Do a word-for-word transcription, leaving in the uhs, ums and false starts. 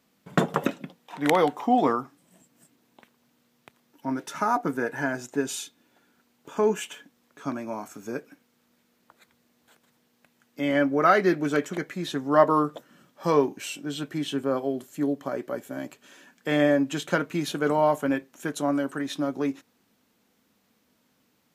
the oil cooler, on the top of it has this post coming off of it. And what I did was I took a piece of rubber hose. This is a piece of uh, old fuel pipe, I think. And just cut a piece of it off, and it fits on there pretty snugly.